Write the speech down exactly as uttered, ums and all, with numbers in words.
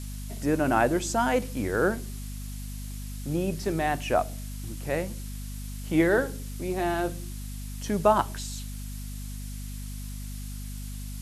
on either side here need to match up, okay? Here we have two box.